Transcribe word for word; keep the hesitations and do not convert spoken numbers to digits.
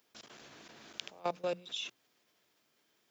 Павлович.